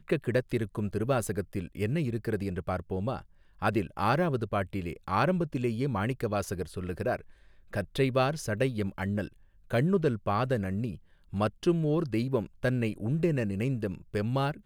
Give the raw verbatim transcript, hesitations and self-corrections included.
திறக்கக் கிடத்திருக்கும் திருவாசகத்தில் என்ன இருக்கிறது என்று பார்ப்போமா அதில் ஆறாவது பாட்டிலே ஆரம்பத்திலேயே மாணிக்கவாசகர் சொல்லுகிறார் கற்றைவார் சடை எம் அண்ணல் கண்ணுதல் பாத நண்ணி மற்றும் ஓர் தெய்வம் தன்னை உண்டென நினைந்தெம் பெம்மாற்